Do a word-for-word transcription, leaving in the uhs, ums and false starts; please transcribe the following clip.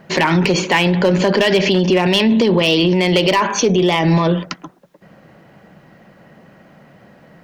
Frankenstein consacrò definitivamente Whale nelle grazie di Laemmle.